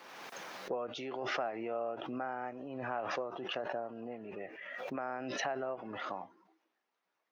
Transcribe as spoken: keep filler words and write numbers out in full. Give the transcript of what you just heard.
با جیغ و فریاد من این حرفا تو کتم نمیره، من طلاق میخوام.